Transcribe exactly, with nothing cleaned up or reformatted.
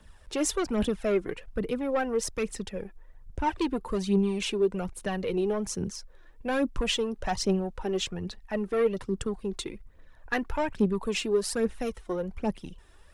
Jess was not a favourite, but everyone respected her, partly because you knew she would not stand any nonsense, no pushing, patting or punishment, and very little talking to, and partly because she was so faithful and plucky.